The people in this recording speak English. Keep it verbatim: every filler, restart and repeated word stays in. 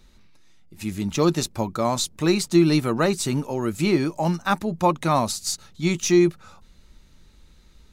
If you've enjoyed this podcast, please do leave a rating or review on Apple Podcasts, YouTube,